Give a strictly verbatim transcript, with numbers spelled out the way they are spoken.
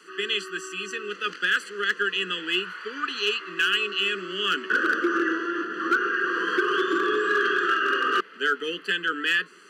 Finished the season with the best record in the league, forty-eight nine and one. Their goaltender, Matt